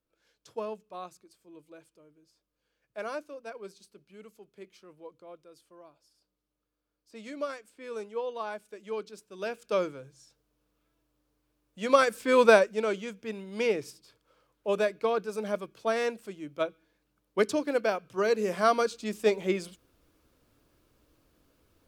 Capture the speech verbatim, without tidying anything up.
twelve baskets full of leftovers. And I thought that was just a beautiful picture of what God does for us. See, you might feel in your life that you're just the leftovers. You might feel that, you know, you've been missed or that God doesn't have a plan for you. But we're talking about bread here. How much do you think He's